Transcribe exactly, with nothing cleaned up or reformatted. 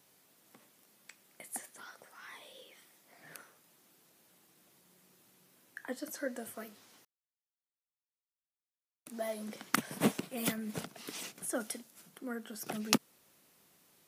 It's a thug life. I just heard this like bang, and so to, we're just gonna be